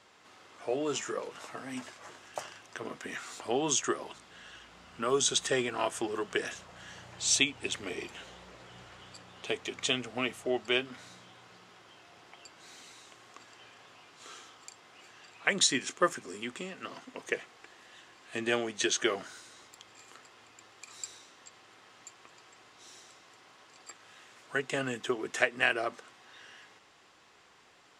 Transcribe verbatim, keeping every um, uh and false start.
Hole is drilled. All right, come up here. Hole is drilled. Nose is taken off a little bit. Seat is made. Take the ten twenty-four bit. I can see this perfectly. You can't? No. Okay. And then we just go. Right down into it. We tighten that up.